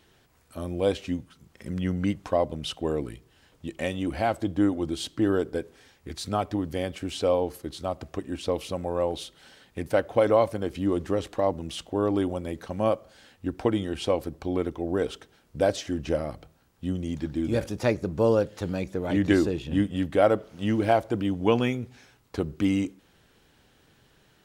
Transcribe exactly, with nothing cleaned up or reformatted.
unless you, you meet problems squarely. And you have to do it with a spirit that it's not to advance yourself, it's not to put yourself somewhere else. In fact, quite often, if you address problems squarely when they come up, you're putting yourself at political risk. That's your job. You need to do that. You have to take the bullet to make the right you decision. You do. You, you've got to, you have to be willing to be